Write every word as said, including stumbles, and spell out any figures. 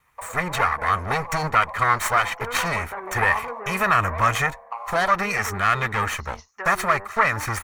Free job on linkedin.com slash achieve today. Even on a budget, quality is non-negotiable. That's why Quince is